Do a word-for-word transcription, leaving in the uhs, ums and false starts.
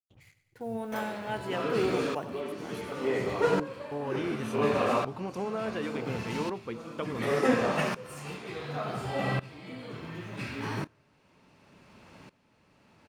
東南アジアとヨーロッパに行きました。おお、いいですね。僕も東南アジアよく行くんですけど、ヨーロッパ行ったことないですね。